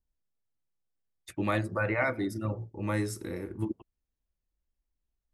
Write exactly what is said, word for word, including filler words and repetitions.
Tipo, mais variáveis, não? Ou mais. É, vo-